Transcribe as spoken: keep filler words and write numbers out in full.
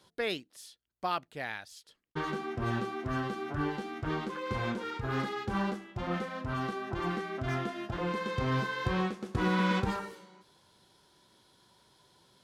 Bates Bobcast.